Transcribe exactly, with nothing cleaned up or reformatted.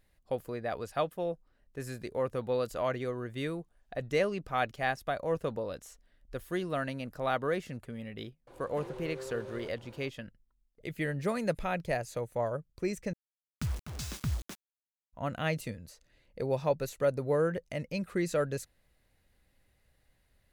Hopefully that was helpful. This is the OrthoBullets Audio Review, a daily podcast by OrthoBullets, the free learning and collaboration community for orthopedic surgery education. If you're enjoying the podcast so far, please consider on iTunes. It will help us spread the word and increase our discussion.